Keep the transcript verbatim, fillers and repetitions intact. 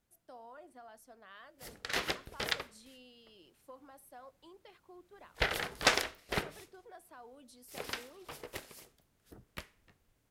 Questões relacionadas à falta de formação intercultural. Sobretudo na saúde, isso é muito